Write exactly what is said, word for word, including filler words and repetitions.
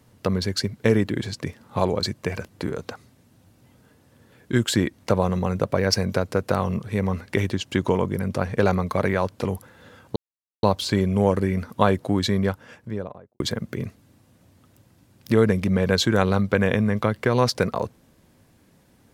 saavuttamiseksi erityisesti haluaisit tehdä työtä? Yksi tavanomainen tapa jäsentää tätä on hieman kehityspsykologinen tai elämänkaarijaottelu lapsiin, nuoriin, aikuisiin ja vielä aikuisempiin. Joidenkin meidän sydän lämpenee ennen kaikkea lasten